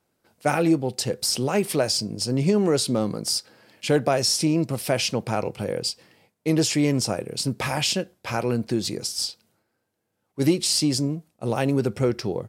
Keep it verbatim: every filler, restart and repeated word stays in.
Valuable tips, life lessons, and humorous moments shared by esteemed professional paddle players, industry insiders, and passionate paddle enthusiasts. With each season aligning with the Pro Tour,